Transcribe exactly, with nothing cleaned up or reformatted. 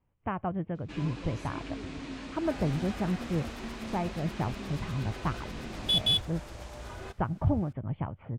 大到就这个区域最大的，他们等于就像是在一个小池塘的大人， OK， 就是掌控了整个小池